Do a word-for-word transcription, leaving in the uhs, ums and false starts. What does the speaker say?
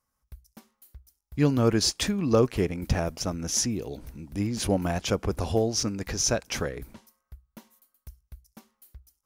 You'll notice two locating tabs on the seal. These will match up with the holes in the cassette tray.